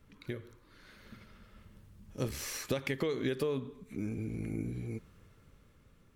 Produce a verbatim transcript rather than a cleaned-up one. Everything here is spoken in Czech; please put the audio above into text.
Jo. Tak jako je to